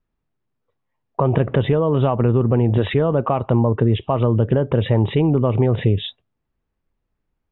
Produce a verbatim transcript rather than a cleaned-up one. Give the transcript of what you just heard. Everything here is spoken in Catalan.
Contractació de les obres d'urbanització d'acord amb el que disposa el Decret tres-cents cinc de dos mil sis.